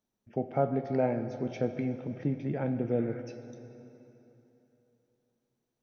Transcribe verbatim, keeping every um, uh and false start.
for public lands which have been completely undeveloped.